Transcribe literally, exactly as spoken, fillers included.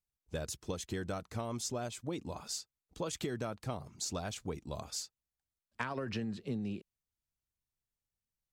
That's plushcare.com slash weight loss. plushcare.com slash weight loss. Allergens in the